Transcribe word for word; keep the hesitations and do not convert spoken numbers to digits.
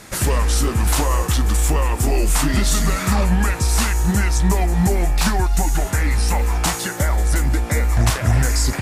five seven five to the five oh feet. This is that new mess sickness, no more cure. Throw your A's up, put your L's in the air.